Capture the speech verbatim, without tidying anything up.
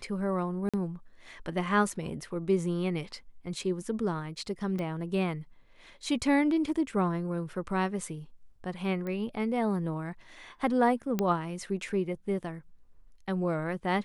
to her own room, but the housemaids were busy in it, and she was obliged to come down again. She turned into the drawing-room for privacy, but Henry and Elinor had likewise retreated thither, and were at that